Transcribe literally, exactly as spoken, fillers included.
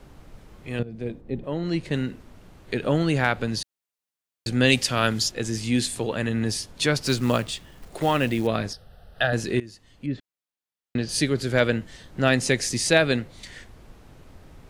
You know, that it only can, it only happens as many times as is useful, and in as just as much quantity-wise as is useful. In the Secrets of Heaven nine sixty-seven,